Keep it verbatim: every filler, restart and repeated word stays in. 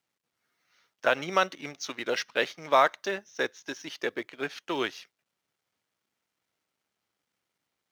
Da niemand ihm zu widersprechen wagte, setzte sich der Begriff durch.